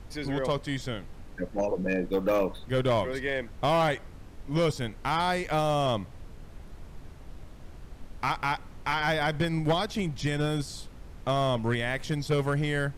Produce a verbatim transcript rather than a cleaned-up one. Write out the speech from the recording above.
We'll real. talk to you soon. No problem, man. Go Dogs. Go Dogs. Go the game. All right. Listen, I um, I I I I've been watching Jenna's um reactions over here.